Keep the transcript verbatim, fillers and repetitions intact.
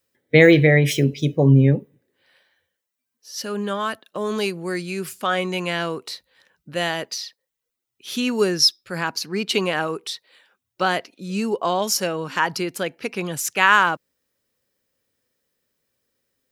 very, very few people knew. So not only were you finding out that he was perhaps reaching out, but you also had to, it's like picking a scab.